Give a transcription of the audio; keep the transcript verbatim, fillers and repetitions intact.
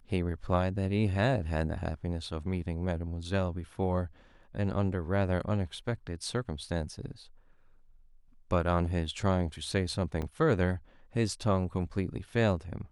He replied that he had had the happiness of meeting Mademoiselle before, and under rather unexpected circumstances. But on his trying to say something further, his tongue completely failed him,